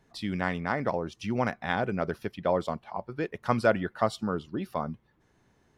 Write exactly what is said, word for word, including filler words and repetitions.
to ninety-nine dollars. Do you want to add another fifty dollars on top of it? It comes out of your customer's refund.